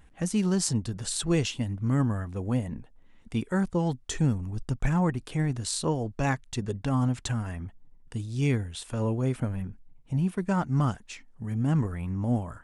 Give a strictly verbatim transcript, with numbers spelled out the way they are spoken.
As he listened to the swish and murmur of the wind, the earth-old tune with the power to carry the soul back to the dawn of time, the years fell away from him, and he forgot much, remembering more.